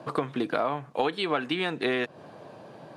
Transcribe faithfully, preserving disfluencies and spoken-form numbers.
Es complicado. Oye, Valdivia, eh,